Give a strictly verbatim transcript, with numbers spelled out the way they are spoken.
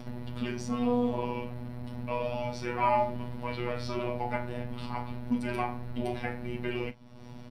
คลินเซอร์เอ่อเซรั่มมอยเจอไรเซอร์ป้องกันแดดนะครับเพื่อจะรับตัวแพ็คนี้ไปเลย